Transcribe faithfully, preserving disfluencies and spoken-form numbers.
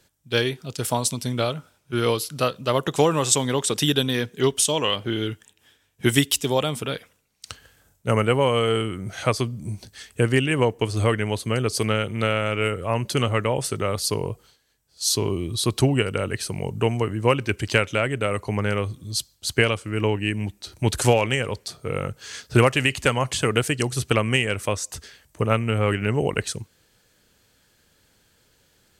dig att det fanns någonting där? Hur, där, där var du kvar några säsonger också. Tiden i, i Uppsala då, hur, hur viktig var den för dig? Ja, men det var, alltså, jag ville ju vara på så hög nivå som möjligt, så när, när Almtuna hörde av sig där så, så, så tog jag det liksom, och de var, vi var lite i prekärt läge där och komma ner och spela, för vi låg i, mot, mot kval neråt. Så det var ju viktiga matcher, och där fick jag också spela mer fast på en ännu högre nivå liksom.